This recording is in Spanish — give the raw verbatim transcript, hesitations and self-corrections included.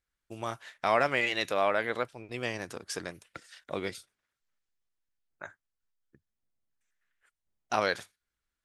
Uma. Ahora me viene todo, ahora que respondí me viene todo. Excelente. Ok. Ah, A ver.